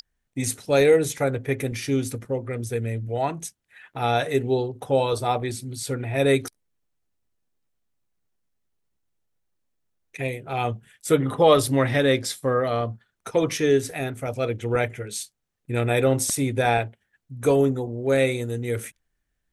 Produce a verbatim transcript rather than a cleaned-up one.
these players trying to pick and choose the programs they may want. Uh, it will cause obviously certain headaches. Okay, um, so it can cause more headaches for uh, coaches and for athletic directors. You know, and I don't see that going away in the near future.